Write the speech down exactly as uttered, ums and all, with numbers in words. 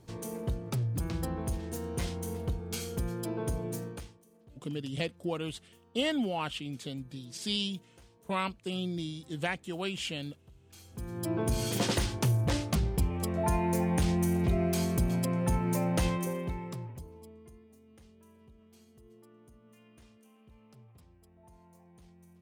Committee headquarters in Washington, D C, prompting the evacuation.